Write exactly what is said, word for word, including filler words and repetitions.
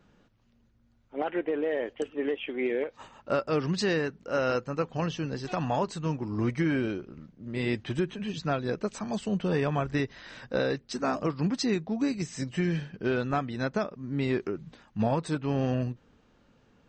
아마도델레 저들레 슈비에 어 rum제 어 단다 콘슈네 다 마오츠동 로규 미 두두 튼투지날이야 다 참마송토에 야마르데 어 지다 rum제 구게기 시주 남비나다 미 마오츠동